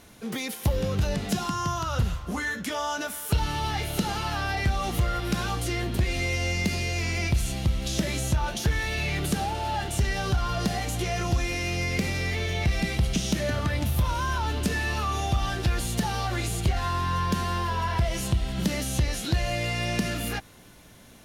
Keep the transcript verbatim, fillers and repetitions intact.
Before the dawn, we're gonna fly, fly over mountain peaks, chase our dreams until our legs get weak, sharing fondue under starry skies. This is living.